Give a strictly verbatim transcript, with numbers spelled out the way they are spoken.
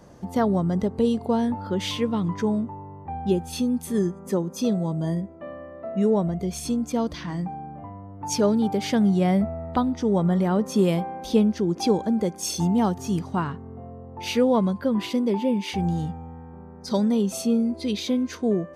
在我们的悲观和失望中，也亲自走近我们，与我们的心交谈。求你的圣言帮助我们了解天主救恩的奇妙计划，使我们更深地认识你，从内心最深处